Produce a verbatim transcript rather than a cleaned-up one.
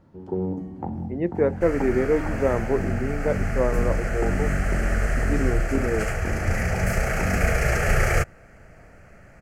Inyito ya kabiri rero y'ijambo impinga isobanura umuntu ugiriwe neza.